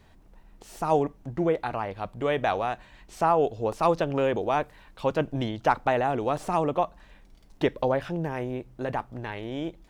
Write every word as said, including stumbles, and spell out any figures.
เศร้าด้วยอะไรครับด้วยแบบว่าเศร้าโหเศร้าจังเลยบอกว่าเขาจะหนีจากไปแล้วหรือว่าเศร้าแล้วก็เก็บเอาไว้ข้างในระดับไหน